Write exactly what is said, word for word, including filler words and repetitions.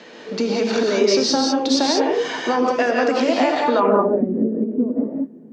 die heeft gelezen zou moeten zijn. Want uh, wat ik heel erg belangrijk vind,